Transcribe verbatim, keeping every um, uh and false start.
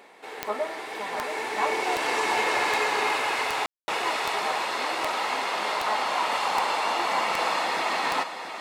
この列車は大体